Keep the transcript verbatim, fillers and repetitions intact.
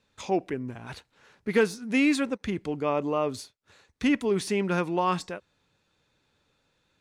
hope in that, because these are the people God loves, people who seem to have lost it.